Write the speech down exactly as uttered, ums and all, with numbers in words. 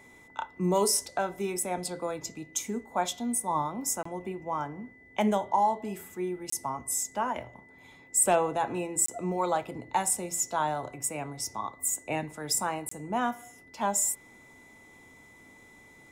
Most of the exams are going to be two questions long, some will be one, and they'll all be free response style. So that means more like an essay style exam response. And for science and math tests,